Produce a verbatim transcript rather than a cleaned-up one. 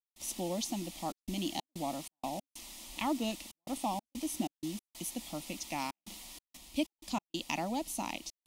explore some of the park's many other waterfalls, our book, Waterfalls of the Smokies, is the perfect guide. Pick a copy at our website.